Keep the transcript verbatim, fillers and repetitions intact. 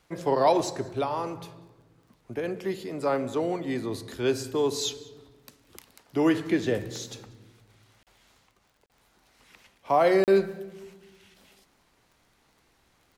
vorausgeplant und endlich in seinem Sohn Jesus Christus durchgesetzt. Heil